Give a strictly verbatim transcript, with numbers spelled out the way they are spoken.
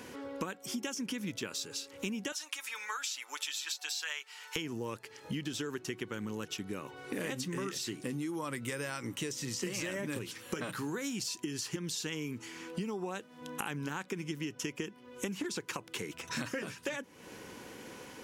But he doesn't give you justice, and he doesn't give you mercy, which is just to say, hey, look, you deserve a ticket, but I'm going to let you go. Yeah, That's and, mercy. And you want to get out and kiss his hand. Exactly. But grace is him saying, you know what, I'm not going to give you a ticket, and here's a cupcake. that